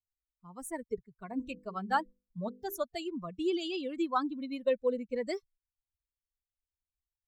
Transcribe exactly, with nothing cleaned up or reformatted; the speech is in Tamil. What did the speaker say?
அவசரத்திற்கு கடன் கேட்க வந்தால் மொத்த சொத்தையும் வட்டியிலேயே எழுதி வாங்கி விடுவீர்கள் போலிருக்கிறது.